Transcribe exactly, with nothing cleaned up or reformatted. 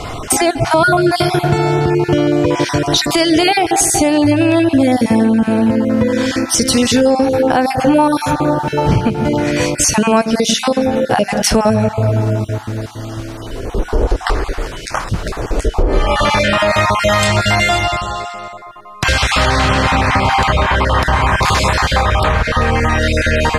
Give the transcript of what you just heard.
C'est pas même, je t'ai laissé les mêmes. C'est toujours avec moi, c'est moi qui joue avec toi.